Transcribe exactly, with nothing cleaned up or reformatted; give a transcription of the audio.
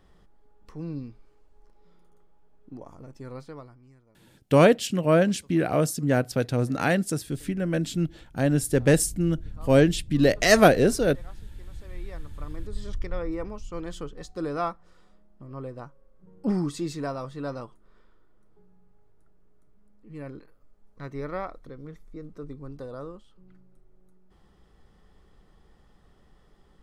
Pum. Boah, la tierra se va a la mierda. Deutschen Rollenspiel aus dem Jahr zweitausendeins, das für viele Menschen eines der besten Rollenspiele ever ist. Oder? Uh, sí, sí la ha dado, sí la ha dado. Mira, la Tierra, tres mil ciento cincuenta grados.